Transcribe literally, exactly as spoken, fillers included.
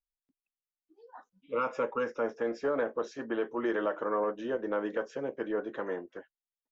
Grazie a questa estensione è possibile pulire la cronologia di navigazione periodicamente.